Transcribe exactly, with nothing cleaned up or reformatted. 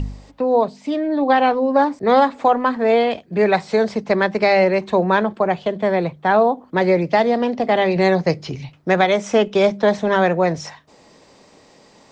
tuvo sin lugar a dudas nuevas formas de violación sistemática de derechos humanos por agentes del Estado, mayoritariamente Carabineros de Chile. Me parece que esto es una vergüenza.